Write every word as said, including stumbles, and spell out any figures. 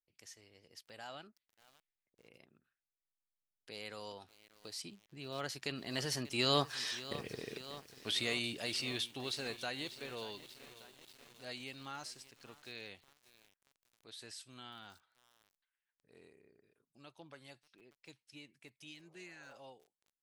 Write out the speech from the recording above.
que se esperaban. eh, pero, pues sí, digo, ahora sí que en, en ese sentido, eh, pues sí, ahí, ahí sí estuvo ese detalle, pero de ahí en más, este, creo que, pues es una, eh, una compañía que, que tien- que tiende a, o